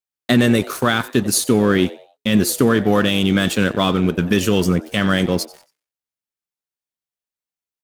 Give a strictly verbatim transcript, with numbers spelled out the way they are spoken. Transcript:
and then they crafted the story and the storyboarding, and you mentioned it, Robin, with the visuals and the camera angles.